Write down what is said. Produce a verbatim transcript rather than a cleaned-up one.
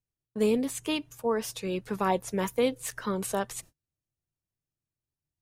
Landscape forestry provides methods, concepts,